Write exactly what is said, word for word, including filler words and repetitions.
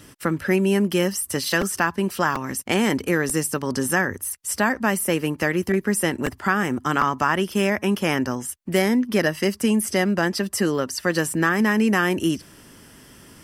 From premium gifts to show-stopping flowers and irresistible desserts, start by saving thirty-three percent with Prime on all body care and candles. Then get a fifteen-stem bunch of tulips for just nine ninety-nine each.